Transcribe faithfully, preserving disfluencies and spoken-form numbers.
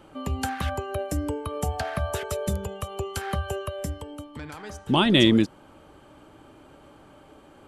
My name is